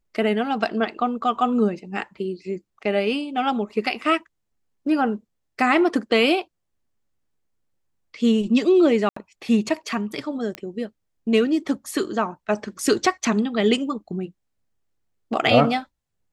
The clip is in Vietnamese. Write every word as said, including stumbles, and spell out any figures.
cái đấy nó là vận mệnh con con con người chẳng hạn, thì, thì cái đấy nó là một khía cạnh khác. Nhưng còn cái mà thực tế thì những người giỏi thì chắc chắn sẽ không bao giờ thiếu việc, nếu như thực sự giỏi và thực sự chắc chắn trong cái lĩnh vực của mình. Bọn em Đó. nhá,